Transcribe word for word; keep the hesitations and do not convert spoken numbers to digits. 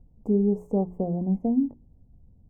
Do you still feel anything?